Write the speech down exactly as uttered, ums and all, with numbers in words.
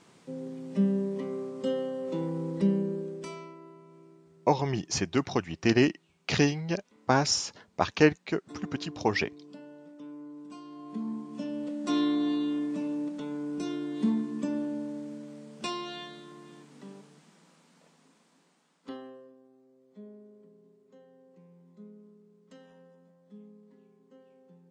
Hormis ces deux produits télé, Kring passe par quelques plus petits projets.